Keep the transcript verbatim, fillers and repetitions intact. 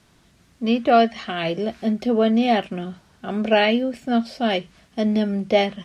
Nid oedd haul yn tywynnu arno am rai wythnosau yn nyfnder.